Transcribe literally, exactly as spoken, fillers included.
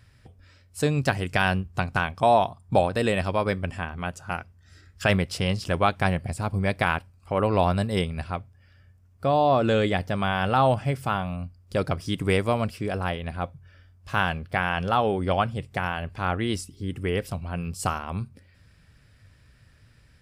ซึ่งจากเหตุการณ์ต่างๆก็บอกได้เลยนะครับว่าเป็นปัญหามาจาก climate change หรือว่าการเปลี่ยนแปลงสภาพภูมิอากาศเพราะโลกร้อนนั่นเองนะครับก็เลยอยากจะมาเล่าให้ฟังเกี่ยวกับ heat wave ว่ามันคืออะไรนะครับผ่านการเล่าย้อนเหตุการณ์ Paris Heat Wave สองพันสาม